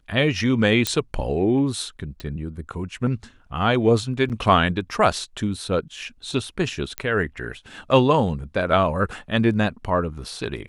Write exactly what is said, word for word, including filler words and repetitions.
"As you may suppose," continued the coachman, "I wasn't inclined to trust two such suspicious characters, alone at that hour and in that part of the city.